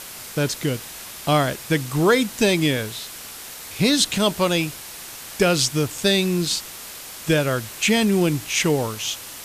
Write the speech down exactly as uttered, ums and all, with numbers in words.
That's good. All right. The great thing is his company does the things that are genuine chores.